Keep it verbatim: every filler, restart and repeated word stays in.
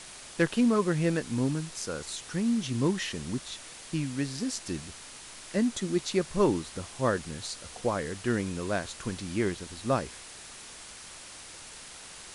There came over him at moments a strange emotion which he resisted, and to which he opposed the hardness acquired during the last twenty years of his life.